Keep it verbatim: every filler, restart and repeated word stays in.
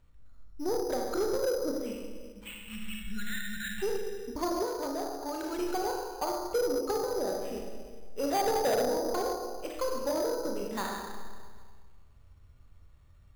ମୁଁ ପ୍ରକୃତରେ ଖୁସି। ଭଲ ଭଲ ସ୍କୁଲଗୁଡ଼ିକର ଅତି ନିକଟରେ ଅଛି। ଏହାର ପରିବାର ପାଇଁ ଏକ ବଡ଼ ସୁବିଧା।